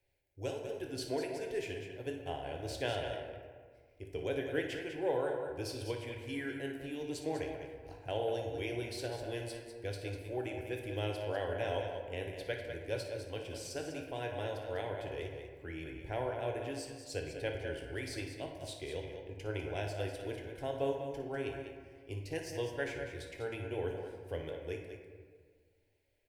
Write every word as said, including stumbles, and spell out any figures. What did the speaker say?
Welcome to this morning's edition of An Eye on the Sky. If the weather Grinch could roar, this is what you'd hear and feel this morning. A howling, wailing south winds gusting forty to fifty miles per hour now, and expected to gust as much as seventy-five miles per hour today, creating power outages, sending temperatures racing up the scale, and turning last night's winter combo to rain. Intense low pressure is turning north from Lake